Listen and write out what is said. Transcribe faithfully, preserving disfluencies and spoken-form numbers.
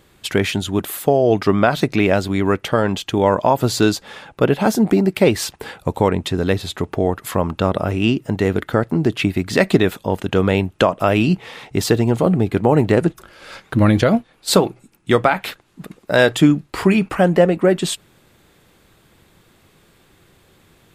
Registrations would fall dramatically as we returned to our offices, but it hasn't been the case, according to the latest report from .ie. And David Curtin, the chief executive of the domain .ie, is sitting in front of me. Good morning, David. Good morning, Joe. So, you're back uh, to pre-pandemic registration.